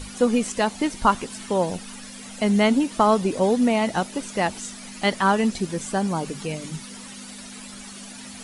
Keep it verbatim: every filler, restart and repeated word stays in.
so he stuffed his pockets full, and then he followed the old man up the steps and out into the sunlight again.